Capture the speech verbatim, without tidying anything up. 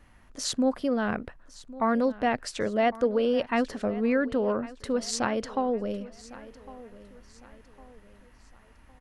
The smoky lamp. Arnold Baxter led the way out of a rear door to a side hallway.